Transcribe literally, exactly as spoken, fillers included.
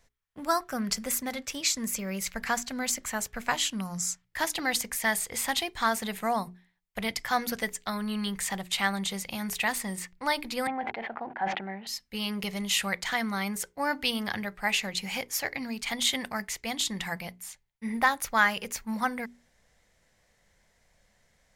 Welcome to this meditation series for customer success professionals. Customer success is such a positive role, but it comes with its own unique set of challenges and stresses, like dealing with difficult customers, being given short timelines, or being under pressure to hit certain retention or expansion targets. That's why it's wonderful.